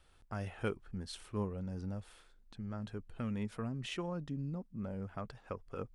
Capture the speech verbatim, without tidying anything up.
I hope Miss Flora knows enough to mount her pony, for I'm sure I do not know how to help her.